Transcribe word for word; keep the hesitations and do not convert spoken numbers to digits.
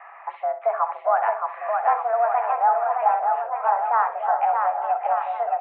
是最好不过的。但是如果在你没有目标的情况下，就是哎，我就是哎是的。